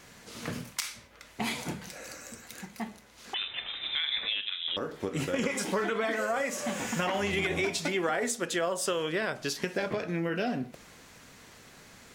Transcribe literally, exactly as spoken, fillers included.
Put it back. Just put it in a bag of rice. Not only did you get H D rice, but you also, yeah, just hit that button and we're done.